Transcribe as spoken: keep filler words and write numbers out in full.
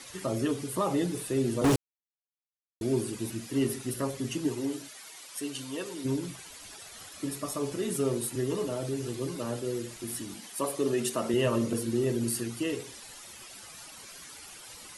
de fazer o que o Flamengo fez lá em dois mil e doze, dois mil e treze, que eles estavam com um time ruim, sem dinheiro nenhum, eles passaram três anos ganhando nada, jogando nada, assim, só ficando meio de tabela em brasileiro, não sei o quê.